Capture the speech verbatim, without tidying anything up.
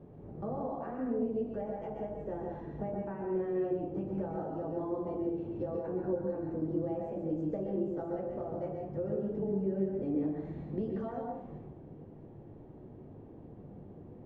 Oh, I'm really glad that that's uh, when Pioneer and take uh, your mom and your uncle come to U S and we stay in Salt Lake for that thirty-two years, you know, because